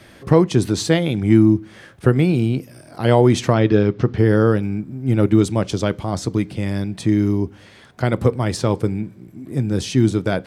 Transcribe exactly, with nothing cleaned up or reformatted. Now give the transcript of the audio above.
Approach is the same. You, for me, I always try to prepare and, you know, do as much as I possibly can to kind of put myself in in the shoes of that